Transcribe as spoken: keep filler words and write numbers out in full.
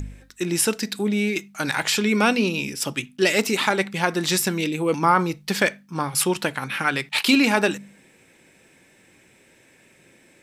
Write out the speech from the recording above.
اللي صرتي تقولي أنا actually ماني صبي، لقيتي حالك بهذا الجسم يلي هو ما عم يتفق مع صورتك عن حالك. احكي لي هذا